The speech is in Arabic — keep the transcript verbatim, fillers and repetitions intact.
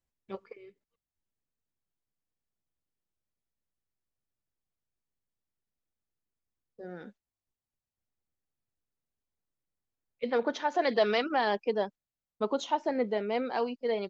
اوكي. تمام. انت ما كنتش حاسه ان الدمام كده؟ ما كنتش حاسه ان الدمام قوي كده يعني؟